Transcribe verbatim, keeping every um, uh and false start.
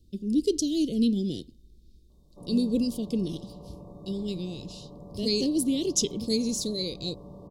Like, we could die at any moment, and we wouldn't fucking know. Oh my gosh. That, Cra- that was the attitude. Crazy story. Uh,